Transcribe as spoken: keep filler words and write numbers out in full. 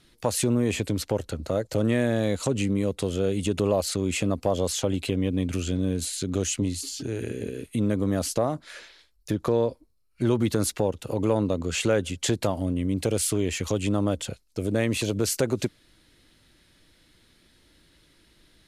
pasjonuje się tym sportem, tak? To nie chodzi mi o to, że idzie do lasu i się naparza z szalikiem jednej drużyny, z gośćmi z y, innego miasta, tylko lubi ten sport, ogląda go, śledzi, czyta o nim, interesuje się, chodzi na mecze. To wydaje mi się, że bez tego typu